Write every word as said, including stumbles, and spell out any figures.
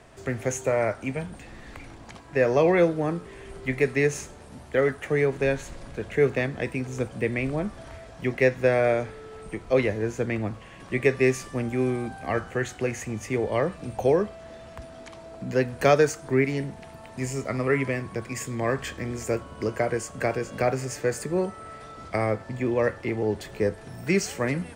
Springfesta event. The L'Oreal one, you get this. There are three of this, the three of them. I think this is the, the main one. You get the, you, oh yeah, this is the main one. You get this when you are first placing C O R in core. The Goddess Greeting. This is another event that is in March, and it's the Goddess Goddess Goddesses Festival. Uh, you are able to get this frame.